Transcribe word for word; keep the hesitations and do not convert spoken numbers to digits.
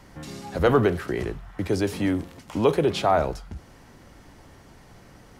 have ever been created. Because if you look at a child